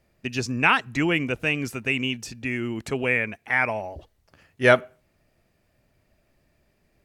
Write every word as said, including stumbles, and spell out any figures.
They're just not doing the things that they need to do to win at all. Yep.